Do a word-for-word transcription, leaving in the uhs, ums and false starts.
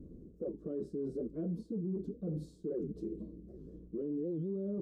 for prices of absolute absurdity, ranging anywhere